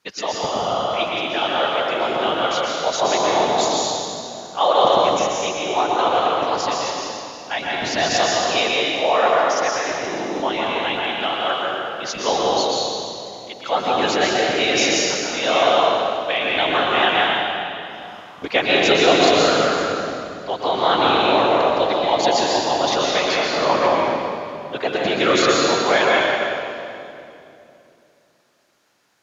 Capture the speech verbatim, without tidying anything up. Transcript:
It's also eighty dollars, eighty-one dollars also McDonald's. Out of its eighty-one dollars deposit, ninety cents of it, or seventy-two point nine dollars, is closed. It continues like this until bank number ten. We can easily observe total money or total deposits in commercial banks are growing. Look at the figures in red.